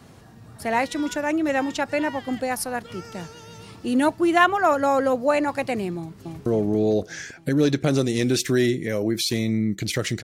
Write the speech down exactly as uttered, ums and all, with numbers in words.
Se le ha hecho mucho daño y me da mucha pena porque es un pedazo de artista. Y no cuidamos lo, lo, lo bueno que tenemos. Rule. It really depends on the industry. You know, we've seen construction